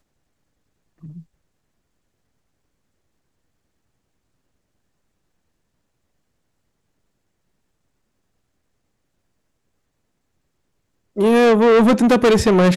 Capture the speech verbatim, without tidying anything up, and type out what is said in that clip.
É, eu vou, eu vou tentar aparecer mais,